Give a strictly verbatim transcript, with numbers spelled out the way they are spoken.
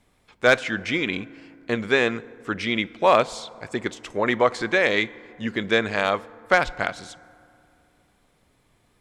That's your Genie. And then for Genie Plus, I think it's twenty bucks a day, you can then have Fast Passes.